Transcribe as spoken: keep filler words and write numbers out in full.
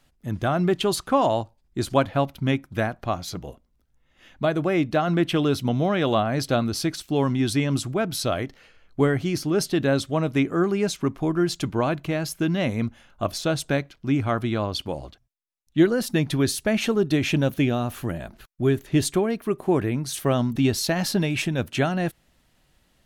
And Don Mitchell's call is what helped make that possible. By the way, Don Mitchell is memorialized on the Sixth Floor Museum's website, where he's listed as one of the earliest reporters to broadcast the name of suspect Lee Harvey Oswald. You're listening to a special edition of The Off-Ramp with historic recordings from the assassination of John F.